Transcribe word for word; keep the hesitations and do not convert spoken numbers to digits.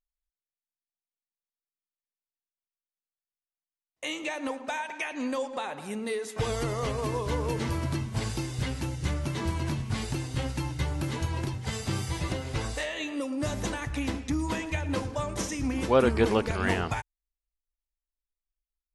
Ain't got nobody, got nobody in this world. There ain't no nothing I can do, ain't got no one to see me. What a good looking ramp.